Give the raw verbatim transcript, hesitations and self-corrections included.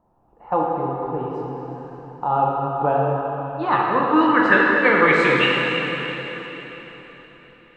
help you, please. Um, but yeah, we'll, we'll return very, very soon.